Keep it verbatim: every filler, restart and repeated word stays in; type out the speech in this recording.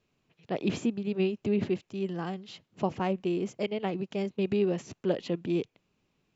like if C B D maybe three fifty lunch for five days and then like weekends maybe we'll splurge a bit